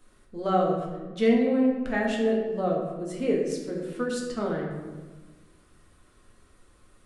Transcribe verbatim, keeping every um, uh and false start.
Love, genuine, passionate love, was his for the first time.